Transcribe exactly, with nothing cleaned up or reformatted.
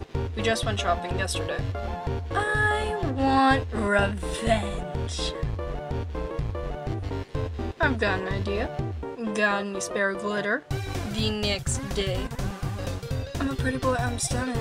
We just went shopping yesterday. I want revenge. I've got an idea. Got any spare glitter? The next day. I'm a pretty boy, I'm stunning.